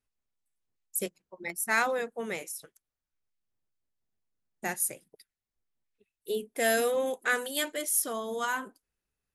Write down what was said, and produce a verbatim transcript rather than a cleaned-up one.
Você quer começar ou eu começo? Tá certo. Então, a minha pessoa